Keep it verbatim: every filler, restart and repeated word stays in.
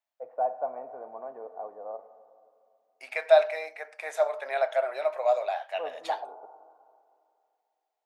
Exactamente, de mono aullador. ¿Y qué tal? ¿Qué, qué, qué sabor tenía la carne? Yo no he probado la carne pues de chango. La,